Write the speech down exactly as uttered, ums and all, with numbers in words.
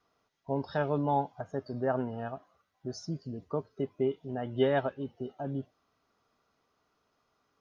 Contrairement à cette dernière, le site de Koktépé n'a guère été habité.